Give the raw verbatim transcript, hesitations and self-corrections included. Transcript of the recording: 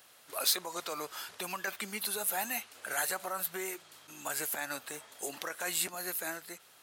असे बघत आलो. ते म्हणतात की मी तुझा फॅन आहे. राजा परांजपे माझे फॅन होते, ओमप्रकाशजी माझे फॅन होते.